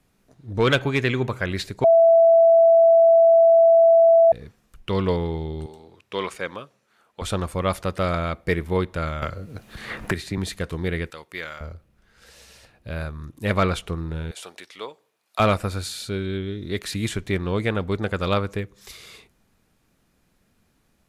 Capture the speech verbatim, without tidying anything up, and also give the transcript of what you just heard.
Μπορεί να ακούγεται λίγο μπακαλίστικο το όλο, το όλο θέμα όσον αφορά αυτά τα περιβόητα τρία κόμμα πέντε εκατομμύρια για τα οποία ε, έβαλα στον, στον τίτλο, αλλά θα σας εξηγήσω τι εννοώ για να μπορείτε να καταλάβετε